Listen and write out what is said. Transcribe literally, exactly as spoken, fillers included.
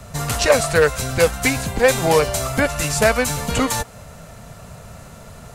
Chester defeats Penwood fifty-seven to